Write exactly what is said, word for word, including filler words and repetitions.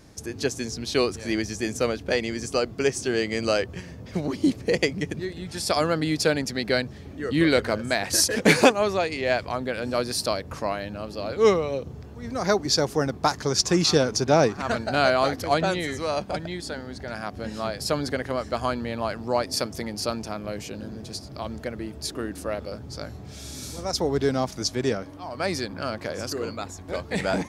Just in some shorts because yeah. he was just in so much pain. He was just like blistering and like weeping. You, you just, I remember you turning to me going, "You look a mess," and I was like, "Yeah, I'm gonna." And I just started crying. I was like, "Oh." Well, you've not helped yourself wearing a backless T-shirt today. I haven't. No, I, I knew. Well. I knew something was going to happen. Like someone's going to come up behind me and like write something in suntan lotion, and just I'm going to be screwed forever. So. Well, that's what we're doing after this video. Oh, amazing. Oh, okay, that's cool. A massive cock in the back.